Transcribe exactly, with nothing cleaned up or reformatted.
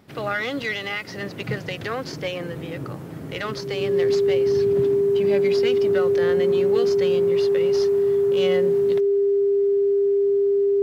People are injured in accidents because they don't stay in the vehicle. They don't stay in their space. If you have your safety belt on, then you will stay in your space. And